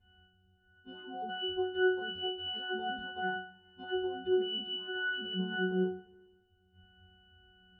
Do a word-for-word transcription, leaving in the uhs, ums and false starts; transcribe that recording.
Mobile ফোনটোৰ সৈতে খেলা বন্ধ কৰা। মই ফোনটো বেংকিঙৰ কাৰণে ব্যৱহাৰ কৰোঁ।